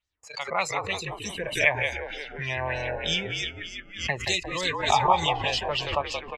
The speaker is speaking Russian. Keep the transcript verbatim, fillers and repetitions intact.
как раз вот этим суперэго. И здесь кроется огромнейшая, скажем так,